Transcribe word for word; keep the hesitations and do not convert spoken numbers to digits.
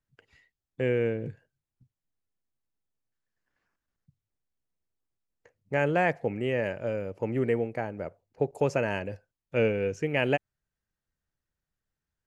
เออ งานแรกผมเนี่ยเออผมอยู่ในวงการแบบพวกโฆษณาเนอะเออซึ่งงานแรก